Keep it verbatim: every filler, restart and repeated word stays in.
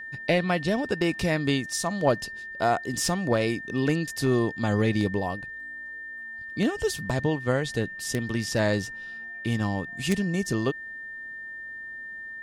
And my gem of the day can be somewhat, uh, in some way, linked to my radio blog. You know this Bible verse that simply says, you know, you don't need to look